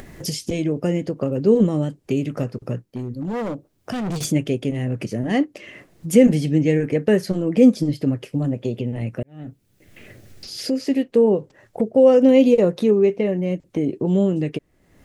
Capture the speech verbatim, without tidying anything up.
しているお金とかがどう回っているかとかっていうのも管理しなきゃいけないわけじゃない。全部自分でやるわけ。やっぱりその現地の人巻き込まなきゃいけないから。そうすると、ここのエリアは木を植えたよねって思うんだけど、